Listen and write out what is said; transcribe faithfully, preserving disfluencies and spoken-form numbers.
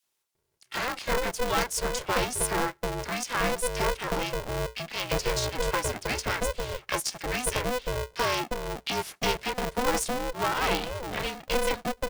I don't care if it's once or twice or three times, definitely be paying attention twice or three times as to the reason. But if, if people force why, I mean, it's a